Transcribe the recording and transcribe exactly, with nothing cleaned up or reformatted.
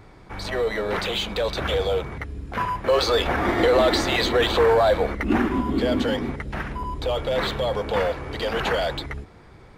Zero your rotation Delta payload. Mosley, airlock C is ready for arrival. Capturing. Talk patch Barber Pole. Begin retract.